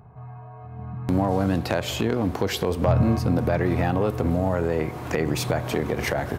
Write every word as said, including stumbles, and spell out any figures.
The more women test you and push those buttons, and the better you handle it, the more they, they respect you and get attracted